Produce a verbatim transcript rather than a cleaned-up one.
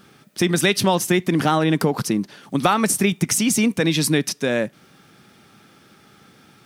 seit wir das letzte Mal das dritte im Keller reingehockt sind. Und wenn wir das dritte gewesen sind, dann ist es nicht der